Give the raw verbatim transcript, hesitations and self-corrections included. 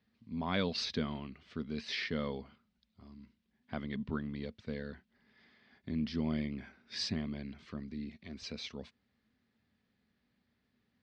milestone for this show, um, having it bring me up there, enjoying salmon from the ancestral